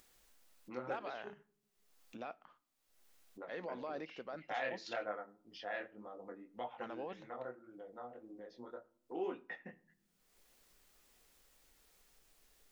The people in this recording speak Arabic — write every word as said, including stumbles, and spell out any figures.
النهر لا الاسود. بقى. لا. لا عيب والله متأكد، عليك مش تبقى مش انت في عارف، لا لا مصر. لا مش عارف المعلومة دي. بحر ما انا ال- بقول لك. النهر النهر اللي اسمه ده، قول.